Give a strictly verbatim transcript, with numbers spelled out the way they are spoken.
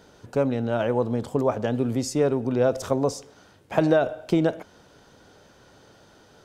كاملين عوض ما يدخل واحد عنده الفيسير ويقول لي هاك تخلص بحال كاينه